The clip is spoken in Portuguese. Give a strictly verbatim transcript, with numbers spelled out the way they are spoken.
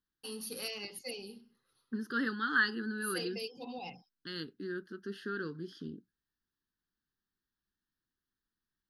Gente, é, sei. Não escorreu uma lágrima no meu Sei olho. bem como é. É, e o Tutu chorou, bichinho.